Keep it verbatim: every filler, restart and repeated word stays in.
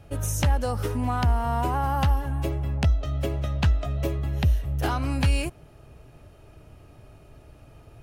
До хмар, там